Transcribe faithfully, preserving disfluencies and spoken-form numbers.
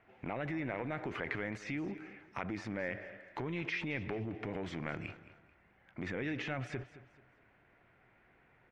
naladili na rovnakú frekvenciu, aby sme konečne Bohu porozumeli. Aby sme vedeli, čo nám chce